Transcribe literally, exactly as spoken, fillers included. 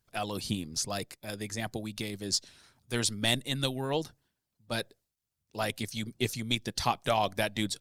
Elohims. Like uh, the example we gave is there's men in the world, but like if you if you meet the top dog, that dude's